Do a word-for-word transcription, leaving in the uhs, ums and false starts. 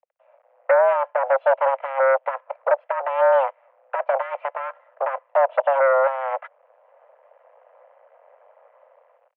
ก็ตัวบัญชีธนาคารกับดิจิตอลแบงก์เนี่ยก็จะได้เฉพาะบัตร เอ ที เอ็ม มา